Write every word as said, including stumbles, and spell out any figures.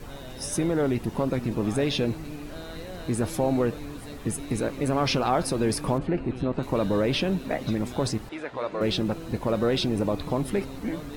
similarly to contact improvisation, is a form where is, is, a, is a martial art, so there is conflict. It's not a collaboration. Right. I mean, of course it is a collaboration, but the collaboration is about conflict. Mm-hmm.